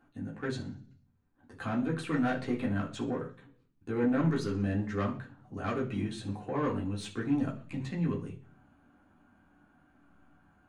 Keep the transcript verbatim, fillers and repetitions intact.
in the prison. The convicts were not taken out to work. There were numbers of men drunk, loud abuse and quarreling was springing up continually.